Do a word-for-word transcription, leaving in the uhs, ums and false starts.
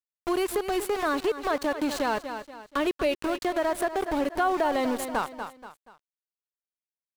पुरेसे पैसे नाहीत माझ्या खिशात आणि पेट्रोलच्या दराचा तर भडका उडालाय नुसता.